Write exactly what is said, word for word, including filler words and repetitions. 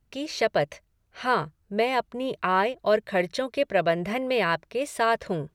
की शपथ, हाँ, मैं अपनी आय और खर्चों के प्रबंधन में आपके साथ हूँ।